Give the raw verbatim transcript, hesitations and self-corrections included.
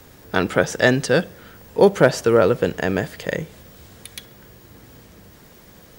and press enter, or press the relevant M F K.